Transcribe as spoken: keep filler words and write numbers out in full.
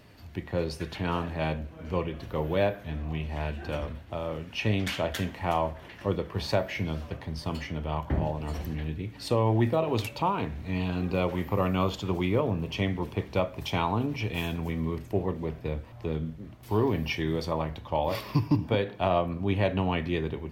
because the town had voted to go wet, and we had uh, uh, changed, I think, how, or the perception of the consumption of alcohol in our community. So we thought it was time, and uh, we put our nose to the wheel, and the chamber picked up the challenge, and we moved forward with the, the brew and chew, as I like to call it. But um, we had no idea that it would